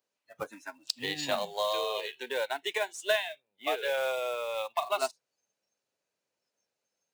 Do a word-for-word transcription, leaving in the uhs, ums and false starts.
dapat sama-sama. InsyaAllah. Hmm. Itu dia. Nantikan Slam yeah. pada empat belas